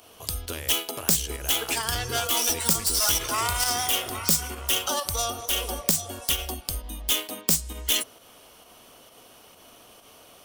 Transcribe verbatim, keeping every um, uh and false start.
até pra gerar na sequência.